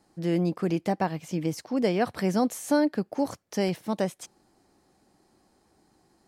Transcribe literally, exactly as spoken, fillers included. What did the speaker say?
de Nicoletta Paraschivescu, d'ailleurs, présente cinq courtes et fantastiques